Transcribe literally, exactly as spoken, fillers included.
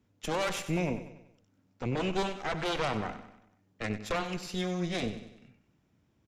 George Moon, Temenggung Abdul Rahman, and Chong Siu Ying.